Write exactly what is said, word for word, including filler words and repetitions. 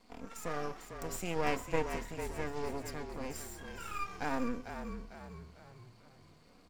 So you'll see why bits and pieces of a little turquoise. Um, um,